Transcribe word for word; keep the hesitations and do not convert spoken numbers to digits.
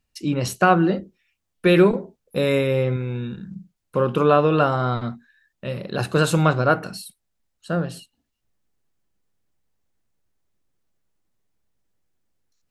inestable, pero eh, por otro lado la, eh, las cosas son más baratas, ¿sabes?